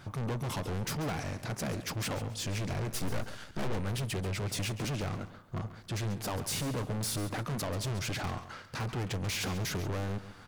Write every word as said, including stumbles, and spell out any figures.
更多更好的人出来，他再出手其实是来得及的。那我们是觉得说，其实不是这样的啊，就是你早期的公司，它更早的进入市场，它对整个市场的水温